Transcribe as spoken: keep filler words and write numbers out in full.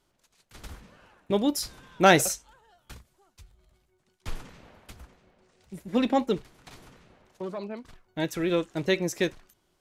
No boots. Nice. Fully pumped him. Fully pumped him. I had to reload. I'm taking his kit.